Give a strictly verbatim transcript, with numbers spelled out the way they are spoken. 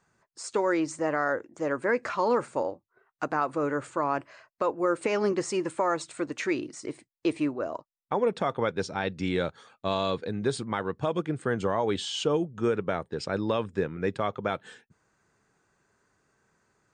stories that are that are very colorful about voter fraud, but we're failing to see the forest for the trees, if if you will. I want to talk about this idea of, and this is my Republican friends are always so good about this. I love them. And they talk about